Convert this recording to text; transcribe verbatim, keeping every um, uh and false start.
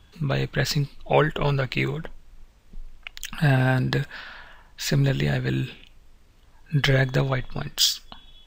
by pressing Alt on the keyboard, and similarly I will drag the white points.